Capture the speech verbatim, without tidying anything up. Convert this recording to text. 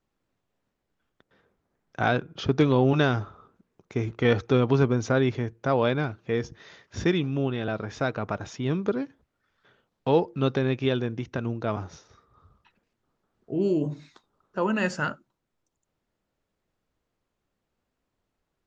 Ah, yo tengo una que, que esto me puse a pensar y dije, está buena, que es ser inmune a la resaca para siempre o no tener que ir al dentista nunca más. Uh, está buena esa.